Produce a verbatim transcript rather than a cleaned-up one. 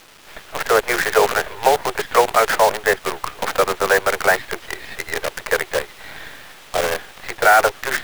Oftewel, het nieuws is over een mogelijke stroomuitval in Westbroek. Of dat het alleen maar een klein stukje is hier op de Kerkdijk. Maar uh, het ziet eruit dat